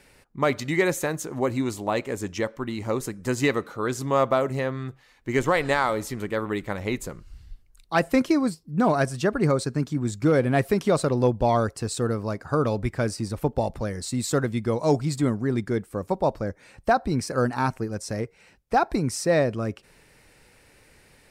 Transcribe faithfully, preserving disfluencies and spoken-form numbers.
Mike, did you get a sense of what he was like as a Jeopardy host? Like, does he have a charisma about him? Because right now, it seems like everybody kind of hates him. I think he was, no, as a Jeopardy host, I think he was good. And I think he also had a low bar to sort of like hurdle because he's a football player. So you sort of, you go, oh, he's doing really good for a football player. That being said, or an athlete, let's say. That being said, like,